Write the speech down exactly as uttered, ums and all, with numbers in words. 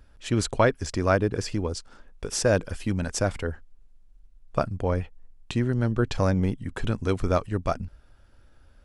She was quite as delighted as he was, but said a few minutes after, "Button Boy, do you remember telling me you couldn't live without your button?"